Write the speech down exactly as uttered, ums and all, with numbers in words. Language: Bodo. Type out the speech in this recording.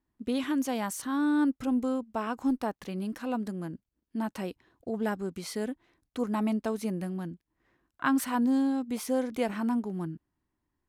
बे हान्जाया सानफ्रोमबो बा घन्टा ट्रेनिं खालामदोंमोन नाथाय अब्लाबो बिसोर टुर्नामेन्टआव जेनदोंमोन। आं सानो बिसोर देरहानांगौमोन।